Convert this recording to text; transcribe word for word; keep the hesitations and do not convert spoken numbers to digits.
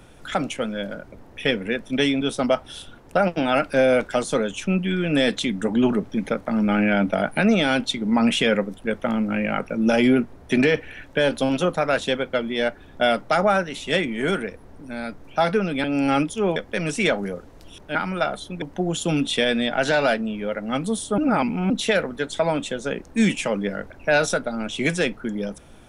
감촌의 페브릿 근데 인도 삼바 땅 가서라 충두네 지 로글로 빈다 땅나야다 아니야 지금 망시여부터 땅나야다 라유 근데 배 점수 타다 셰베까리아 따바디 셰유레 하도는 그냥 안주 빼면서요 아무라 순도 부숨 전에 아자라니요 안주 순아 체로데 차롱체서 유초리아 해서 당 시그제 클리아